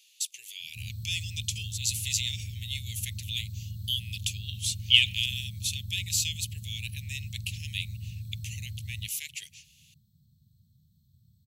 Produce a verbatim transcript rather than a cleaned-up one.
provider, being on the tools as a physio. I mean, you were effectively on the tools. Yep. Um, so being a service provider and then becoming a product manufacturer.